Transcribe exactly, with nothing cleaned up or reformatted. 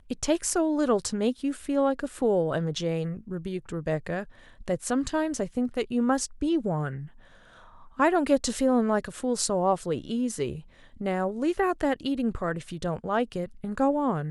"It takes so little to make you feel like a fool, Emma Jane," rebuked Rebecca, "that sometimes I think that you must be one. I don't get to feeling like a fool so awfully easy. Now, leave out that eating part if you don't like it, and go on."